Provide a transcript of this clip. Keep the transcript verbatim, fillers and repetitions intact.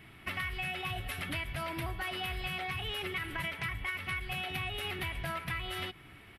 मैं तो मोबाइल